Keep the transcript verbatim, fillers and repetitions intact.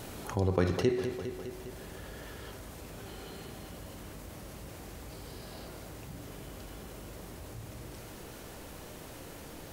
followed by the tip.